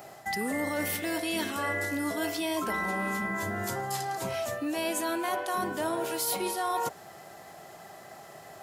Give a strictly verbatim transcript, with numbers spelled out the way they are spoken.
Tout refleurira, nous reviendrons. Mais en attendant, je suis en